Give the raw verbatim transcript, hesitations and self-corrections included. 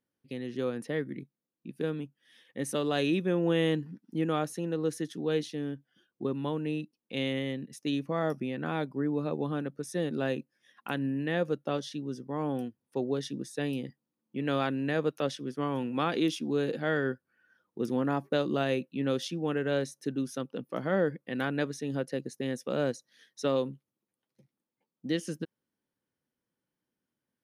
is your integrity. You feel me? And so, like, even when, you know, I seen the little situation with Monique and Steve Harvey, and I agree with her one hundred percent. Like, I never thought she was wrong for what she was saying. You know, I never thought she was wrong. My issue with her was when I felt like, you know, she wanted us to do something for her, and I never seen her take a stance for us. So this is the